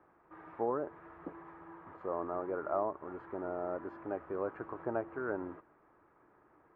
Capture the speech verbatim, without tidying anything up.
for it. So now we got it out. We're just gonna disconnect the electrical connector and